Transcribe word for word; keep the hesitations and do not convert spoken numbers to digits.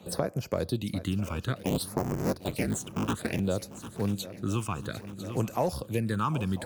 der zweiten Spalte die Ideen weiter ausformuliert, ergänzt oder verändert und so weiter. Und auch wenn der Name der Methode